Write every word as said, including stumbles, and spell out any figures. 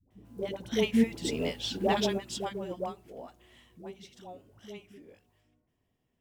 ja, dat er geen vuur te zien is. Daar zijn mensen vaak wel heel bang voor. Maar je ziet gewoon geen vuur.